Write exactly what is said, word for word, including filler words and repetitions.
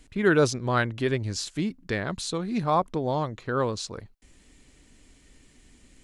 Peter doesn't mind getting his feet damp, so he hopped along carelessly.